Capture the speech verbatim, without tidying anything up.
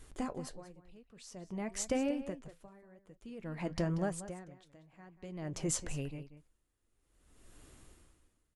That was why the paper said next day that the fire at the theater had done less damage than had been anticipated.